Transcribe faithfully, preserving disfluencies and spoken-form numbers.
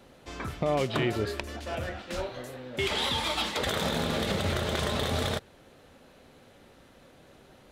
Oh, Jesus.